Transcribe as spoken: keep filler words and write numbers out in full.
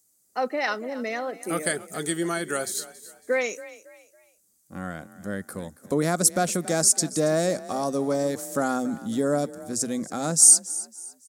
Okay, I'm going to mail it to you. Okay, I'll give you my address. Great. All right, very cool. But we have a special guest today, all the way from Europe, visiting us.